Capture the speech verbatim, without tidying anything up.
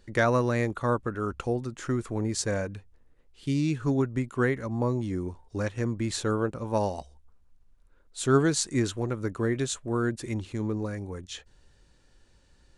Galilean carpenter told the truth when he said, "He who would be great among you, let him be servant of all." Service is one of the greatest words in human language.